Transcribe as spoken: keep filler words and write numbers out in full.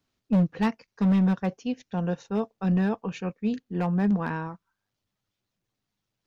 Une plaque commémorative dans le fort honore aujourd'hui leur mémoire.